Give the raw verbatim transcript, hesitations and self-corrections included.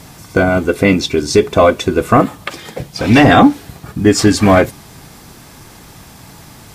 uh, the fence just zip tied to the front. So now this is my